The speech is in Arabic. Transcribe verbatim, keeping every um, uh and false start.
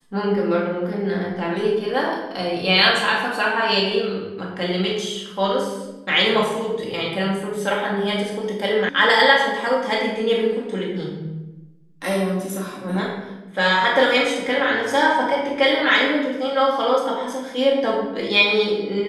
ممكن برضه ممكن تعملي كده. آه، يعني انا مش عارفه بصراحه هي ليه ما اتكلمتش خالص، مع ان المفروض يعني كان المفروض الصراحه ان هي تدخل تتكلم معاه على الاقل عشان تحاول تهدي الدنيا بينكم انتوا الاتنين. ايوه انتي صح برضه. فاهمه؟ فحتى لو هي مش تتكلم عن نفسها فكانت تتكلم عليهم انتوا الاتنين، اللي هو خلاص طب حصل خير، طب يعني